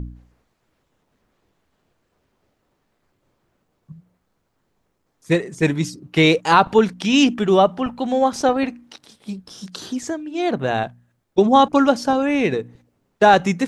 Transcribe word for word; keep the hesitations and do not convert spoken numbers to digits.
Ser- servicio, que Apple qué, pero Apple ¿cómo va a saber qué, qué- qué- qué es esa mierda? ¿Cómo Apple va a saber? O sea, a ti te